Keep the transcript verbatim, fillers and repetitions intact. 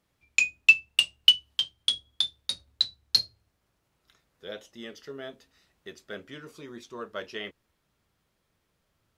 That's the instrument. It's been beautifully restored by James.